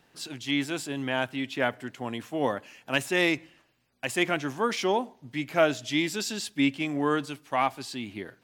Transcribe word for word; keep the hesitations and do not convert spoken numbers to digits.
of Jesus in Matthew chapter twenty-four. And I say, I say controversial because Jesus is speaking words of prophecy here.